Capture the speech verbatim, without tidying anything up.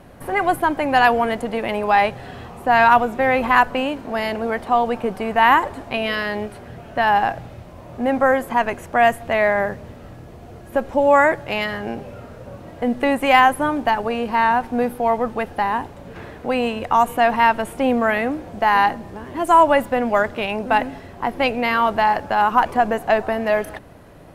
And it was something that I wanted to do anyway. So I was very happy when we were told we could do that, and the members have expressed their support and enthusiasm that we have moved forward with that. We also have a steam room that has always been working, but I think now that the hot tub is open, there's